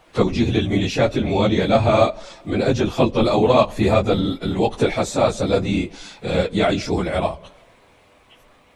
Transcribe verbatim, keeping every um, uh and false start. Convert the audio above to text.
توجيه للميليشيات الموالية لها من أجل خلط الأوراق في هذا الوقت الحساس الذي يعيشه العراق.